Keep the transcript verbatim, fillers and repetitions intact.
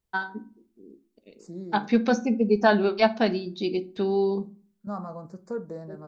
ha Sì, più possibilità lui a Parigi che tu. no, ma con tutto il bene, ma